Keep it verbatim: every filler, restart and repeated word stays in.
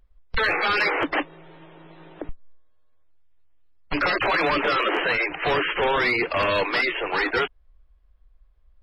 Car twenty-one's on the scene, four-story uh, masonry. There's